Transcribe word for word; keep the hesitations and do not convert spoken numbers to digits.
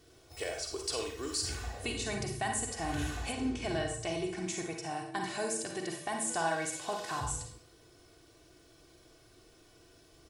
Cast with Tony Bruschi. Featuring defense attorney, Hidden Killers daily contributor, and host of the Defense Diaries podcast,